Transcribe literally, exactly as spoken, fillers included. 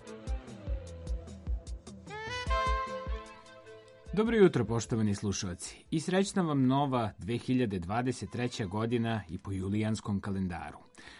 Dobro jutro, poštovani slušalci, i srećna vam nova dve hiljade dvadeset treća godina i po julijanskom kalendaru.